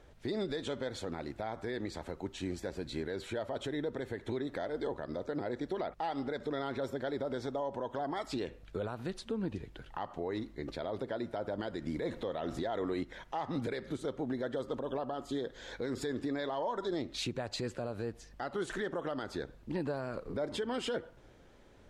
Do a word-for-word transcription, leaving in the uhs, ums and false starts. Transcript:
Fiind deci o personalitate, mi s-a făcut cinstea să girez și afacerile prefecturii, care deocamdată n-are titular. Am dreptul în această calitate să dau o proclamație? Îl aveți, domnule director. Apoi, în cealaltă calitatea mea de director al ziarului, am dreptul să public această proclamație în Sentinela Ordinii? Și pe acesta l-aveți? Atunci scrie proclamație. Bine, dar... Dar ce mă înșel?